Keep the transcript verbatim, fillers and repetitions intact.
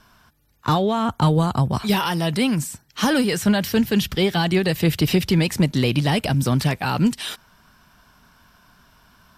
Aua, aua, aua. Ja, allerdings. Hallo, hier ist hundertfünf in Spreeradio, der fünfzig fünfzig Mix mit Ladylike am Sonntagabend.